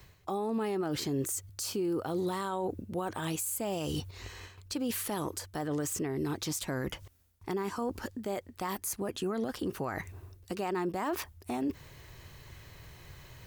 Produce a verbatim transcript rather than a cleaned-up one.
all my emotions, to allow what I say to be felt by the listener, not just heard. And I hope that that's what you're looking for. Again, I'm Bev, and